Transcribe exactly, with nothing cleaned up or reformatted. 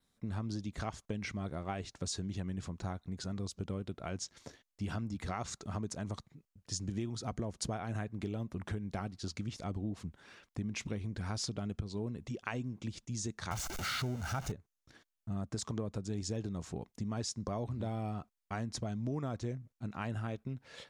dann haben sie die Kraft-Benchmark erreicht, was für mich am Ende vom Tag nichts anderes bedeutet, als die haben die Kraft, haben jetzt einfach diesen Bewegungsablauf zwei Einheiten gelernt und können da dieses Gewicht abrufen. Dementsprechend hast du da eine Person, die eigentlich diese Kraft schon hatte. Das kommt aber tatsächlich seltener vor. Die meisten brauchen da ein, zwei Monate an Einheiten,